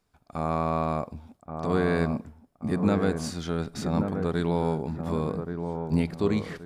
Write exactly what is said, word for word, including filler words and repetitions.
A to je jedna vec, že sa nám podarilo v niektorých